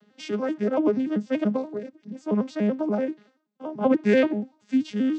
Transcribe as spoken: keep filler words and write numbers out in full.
shit like that I wasn't even thinking about it. You know what I'm saying? But like, um, I would dabble features.